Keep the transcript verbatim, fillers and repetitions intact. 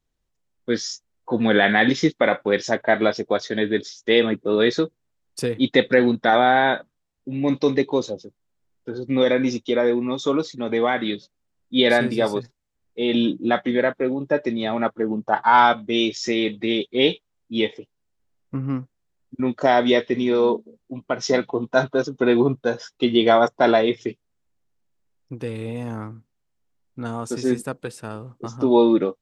pues como el análisis para poder sacar las ecuaciones del sistema y todo eso, Sí. y te preguntaba un montón de cosas. Entonces no era ni siquiera de uno solo, sino de varios. Y eran, Sí, sí, sí. digamos, el, la primera pregunta tenía una pregunta A, B, C, D, E y F. Ujú. Nunca había tenido un parcial con tantas preguntas que llegaba hasta la F. Damn. No, sí, sí Entonces está pesado. Ajá. estuvo duro.